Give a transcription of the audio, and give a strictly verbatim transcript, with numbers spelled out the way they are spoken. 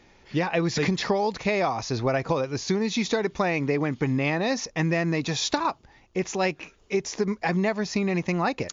Yeah, it was like, controlled chaos is what I call it. As soon as you started playing, they went bananas, and then they just stopped. It's like, it's the I've never seen anything like it.